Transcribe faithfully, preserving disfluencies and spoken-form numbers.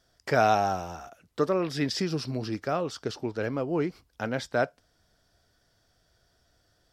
que tots els incisos musicals que escoltarem avui han estat